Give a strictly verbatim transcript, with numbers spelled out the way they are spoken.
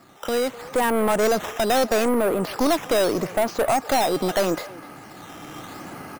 Krydstjernen måtte ellers forlade banen med en skulderskade i det første opgør i den rent